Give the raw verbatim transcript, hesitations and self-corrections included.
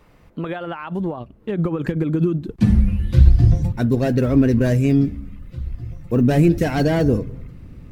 magaalada Caabudwaaq ee gobolka Galgaduud. Cabduqaadir Cumar Ibraahim, warbaahinta Cadaado.